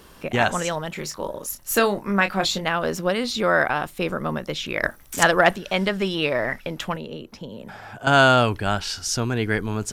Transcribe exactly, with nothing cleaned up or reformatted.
yes. at one of the elementary schools. So my question now is, what is your uh, favorite moment this year, now that we're at the end of the year in twenty eighteen? Oh, gosh, so many great moments.